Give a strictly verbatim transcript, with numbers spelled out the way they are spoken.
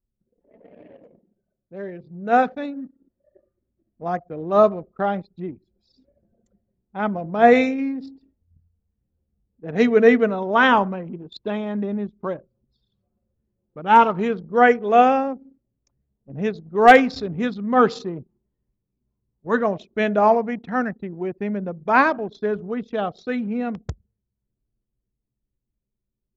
There is nothing like the love of Christ Jesus. I'm amazed that He would even allow me to stand in His presence. But out of His great love and His grace and His mercy, we're going to spend all of eternity with Him. And the Bible says we shall see Him